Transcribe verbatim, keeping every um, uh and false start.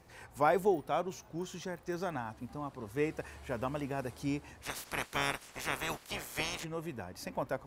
vai voltar os cursos de artesanato. Então aproveita, já dá uma ligada aqui, já se prepara, já vê o que vem de novidade. Sem contar com